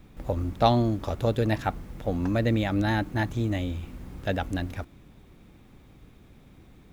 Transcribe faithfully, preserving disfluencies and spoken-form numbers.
ผมต้องขอโทษด้วยนะครับผมไม่ได้มีอำนาจหน้าที่ในระดับนั้นครับ